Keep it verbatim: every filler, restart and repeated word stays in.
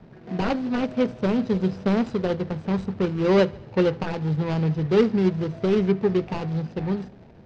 Dados mais recentes do Censo da Educação Superior, coletados no ano de dois mil e dezesseis e publicados no segundo